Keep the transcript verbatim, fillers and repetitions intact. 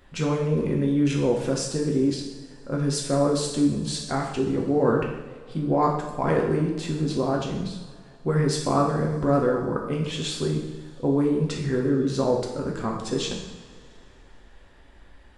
Joining in the usual festivities of his fellow students after the award, he walked quietly to his lodgings, where his father and brother were anxiously awaiting to hear the result of the competition.